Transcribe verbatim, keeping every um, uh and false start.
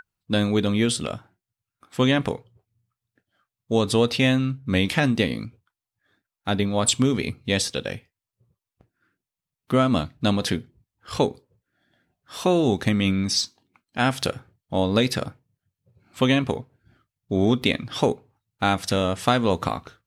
then we don't use 了。For example, 我昨天没看电影。I didn't watch movie yesterday. Grammar number two. 后后 can means after or later. For example, 五点后 after five o'clock.